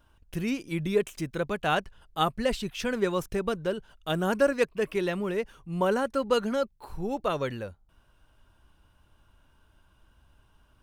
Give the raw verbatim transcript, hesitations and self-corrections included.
Three idiots चित्रपटात आपल्या शिक्षण व्यवस्थेबद्दल अनादर व्यक्त केल्यामुळे मला तो बघणं खूप आवडलं.